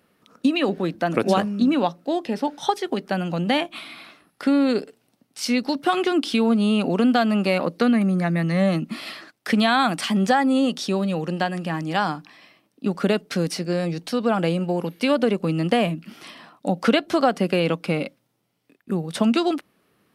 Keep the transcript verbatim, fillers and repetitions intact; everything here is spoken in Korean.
이미 오고 있다는 그렇죠. 와, 이미 왔고 계속 커지고 있다는 건데 그 지구 평균 기온이 오른다는 게 어떤 의미냐면은 그냥 잔잔히 기온이 오른다는 게 아니라 이 그래프 지금 유튜브랑 레인보우로 띄워드리고 있는데 어, 그래프가 되게 이렇게 요 정규분